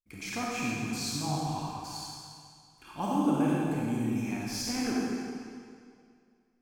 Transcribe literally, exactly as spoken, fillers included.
Construction with smallpox. Although the medical community had standard